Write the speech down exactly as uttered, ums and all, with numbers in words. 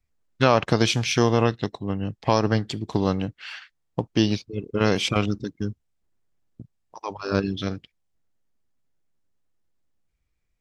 Bir de arkadaşım şey olarak da kullanıyor. Powerbank gibi kullanıyor. Hop bilgisayarı şarja takıyor. O da bayağı güzel.